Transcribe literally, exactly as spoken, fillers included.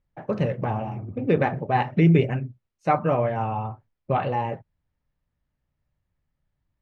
Bạn có thể bảo là cái người bạn của bạn đi biển xong rồi ờ, gọi là